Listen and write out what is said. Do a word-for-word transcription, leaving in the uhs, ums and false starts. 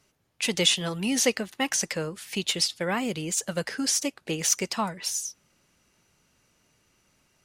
Traditional music of Mexico features varieties of acoustic bass guitars.